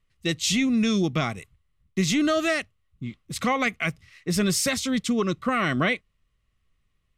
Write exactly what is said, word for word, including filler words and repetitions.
that you knew about it. Did you know that? It's called like, a, it's an accessory to a crime, right?